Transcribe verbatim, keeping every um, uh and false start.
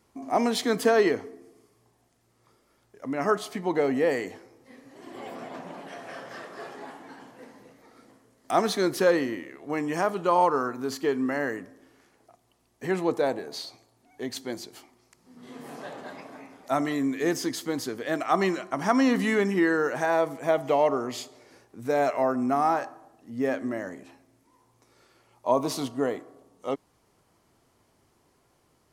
I'm just going to tell you. I mean, I heard people go, yay. I'm just going to tell you, when you have a daughter that's getting married, here's what that is. Expensive. I mean, it's expensive. And I mean, how many of you in here have, have daughters that are not yet married? Oh, this is great.